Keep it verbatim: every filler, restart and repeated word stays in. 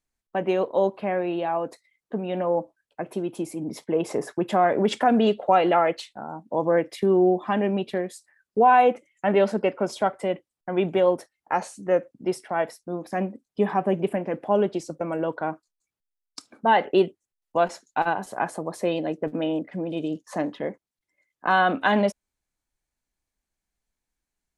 but they all carry out communal activities in these places, which are which can be quite large, uh, over two hundred meters wide, and they also get constructed and rebuilt as the these tribes moves, and you have like different typologies of the Maloca. But it was, as, as I was saying, like the main community center, um, and